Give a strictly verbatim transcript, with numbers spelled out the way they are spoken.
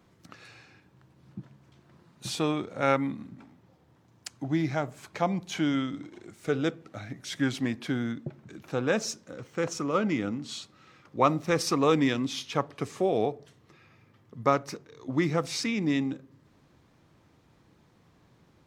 So um, we have come to Philipp, excuse me, to Thessalonians, First Thessalonians chapter four, but we have seen in